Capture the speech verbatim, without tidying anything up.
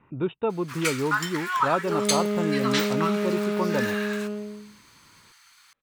ದುಷ್ಟಬುದ್ಧಿಯ ಯೋಗಿಯು ರಾಜನ ಪ್ರಾರ್ಥನೆಯನ್ನು ಅಂಗೀಕರಿಸಿಕೊಂಡನು.